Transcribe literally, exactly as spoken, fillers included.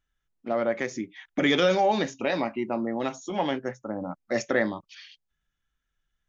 La verdad que sí. Pero yo te tengo un extrema aquí también, una sumamente extrema, extrema.